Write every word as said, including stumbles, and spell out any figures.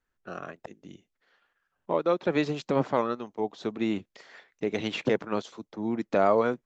Ah, entendi. Ó, da outra vez a gente estava falando um pouco sobre o que é que a gente quer para o nosso futuro e tal. Eu